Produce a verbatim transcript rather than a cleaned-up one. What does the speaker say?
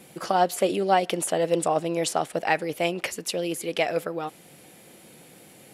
clubs that you like instead of involving yourself with everything, because it's really easy to get overwhelmed.